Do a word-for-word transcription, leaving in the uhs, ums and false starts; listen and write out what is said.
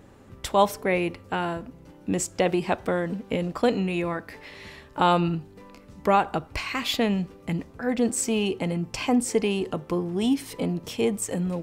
twelfth grade, uh, Miss Debbie Hepburn in Clinton, New York, um, brought a passion, an urgency, an intensity, a belief in kids and the